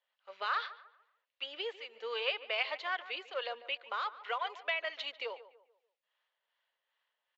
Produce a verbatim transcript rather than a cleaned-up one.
વાહ, પીવી સિંધુએ બે હજાર વીસ ઓલિમ્પિકમાં બ્રોન્ઝ મેડલ જીત્યો.